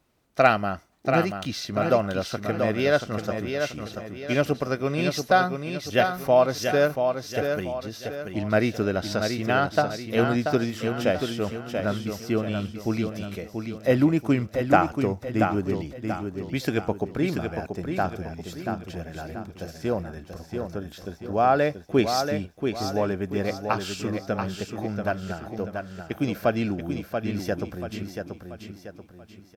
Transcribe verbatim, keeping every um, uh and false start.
Trama. Una ricchissima donna della sua carriera sono state uccise. Il nostro protagonista, Jack Forrester, Jeff Bridges, il marito dell'assassinata, è un editore di successo, con ambizioni politiche. È l'unico imputato dei due delitti, visto che poco prima aveva tentato di distruggere la reputazione del procuratore distrettuale. Questi si vuole vedere assolutamente condannato e quindi fa di lui l'iniziato principale.